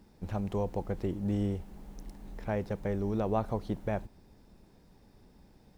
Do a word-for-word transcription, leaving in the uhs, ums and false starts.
ทำตัวปกติดีใครจะไปรู้ล่ะว่าเขาคิดแบบ